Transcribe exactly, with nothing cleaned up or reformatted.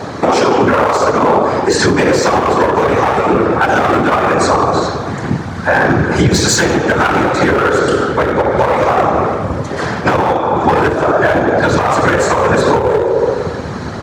His two biggest songs were Buddy Holly and Alan Donovan songs. Um, he used to sing The Valley of Tears by Buddy Holly. Now, one of the, um, there's lots of great stuff in this book.